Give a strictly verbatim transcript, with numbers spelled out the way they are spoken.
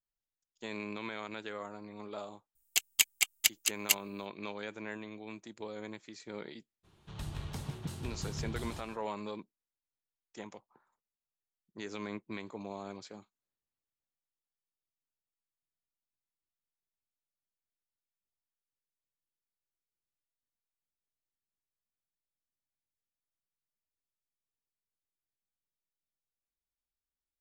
que no me van a llevar a ningún lado y que no, no, no voy a tener ningún tipo de beneficio y no sé, siento que me están robando tiempo y eso me, me incomoda demasiado.